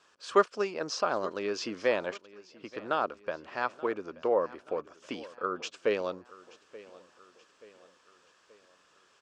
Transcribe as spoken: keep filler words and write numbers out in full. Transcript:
Swiftly and silently as he vanished, he could not have been halfway to the door before the thief urged Phelan.